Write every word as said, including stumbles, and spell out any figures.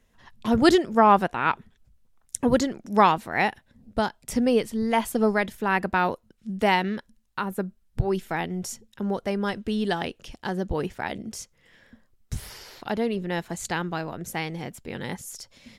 I wouldn't rather that. I wouldn't rather it. But to me, it's less of a red flag about them as a boyfriend and what they might be like as a boyfriend. I don't even know if I stand by what I'm saying here, to be honest.